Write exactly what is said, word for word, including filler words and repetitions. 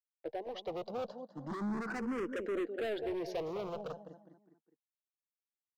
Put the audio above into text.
Потому что вот-вот длинные выходные, которые каждый, несомненно,